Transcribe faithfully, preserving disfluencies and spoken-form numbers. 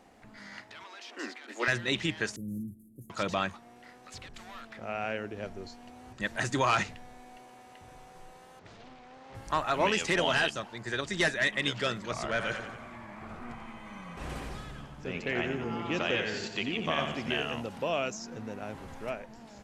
Hmm. Everyone has an A P pistol. Go by. Let's get to work. I already have those. Yep, as do I. Oh, well, at least Tatum will have something, because I don't think he has any guns whatsoever. So Tatum, when we get there, you have to get in the bus, and then I will drive.